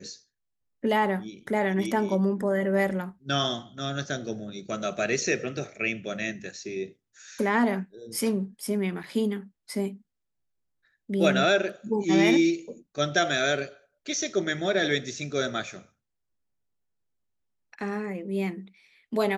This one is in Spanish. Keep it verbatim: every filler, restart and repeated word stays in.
Claro, Y, claro, no es tan y- común poder verlo. no, no, no es tan común. Y cuando aparece de pronto es re imponente, así. Claro, Eh, sí, sí, me imagino, sí, Bueno, a bien. ver, Bueno, a ver, y contame, a ver, ¿qué se conmemora el veinticinco de mayo? ay, bien. Bueno.